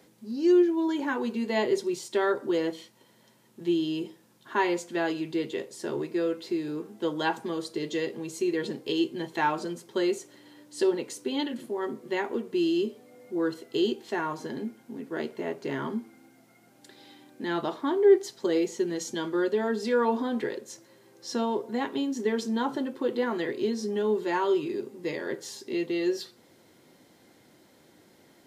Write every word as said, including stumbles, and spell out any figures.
Usually how we do that is we start with the highest value digit. So we go to the leftmost digit and we see there's an eight in the thousandths place. So in expanded form, that would be worth eight thousand. We'd write that down. Now the hundreds place in this number, there are zero hundreds. So that means there's nothing to put down. There is no value there. It's, it is